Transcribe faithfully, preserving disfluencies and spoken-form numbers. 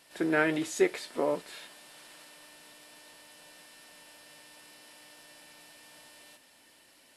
to ninety-six volts.